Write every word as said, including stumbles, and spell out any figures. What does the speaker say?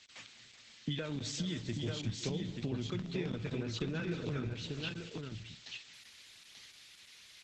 Il a aussi été consultant pour le Comité international olympique.